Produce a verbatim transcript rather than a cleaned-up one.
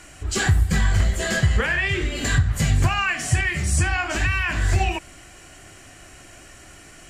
Ready? Five, six, seven, and four.